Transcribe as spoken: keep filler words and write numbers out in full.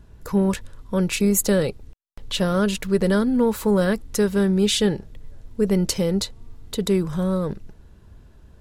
court on Tuesday, charged with an unlawful act of omission with intent to do harm.